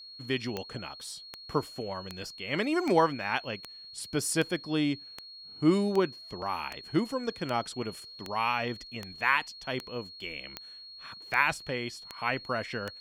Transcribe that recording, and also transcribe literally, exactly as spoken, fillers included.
individual Canucks perform in this game? And even more than that, like specifically, who would thrive? Who from the Canucks would have thrived in that type of game? Fast-paced, high pressure,